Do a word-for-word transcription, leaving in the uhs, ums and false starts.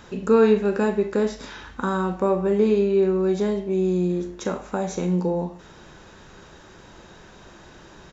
go with a guy because uh probably you will just be chop fast and go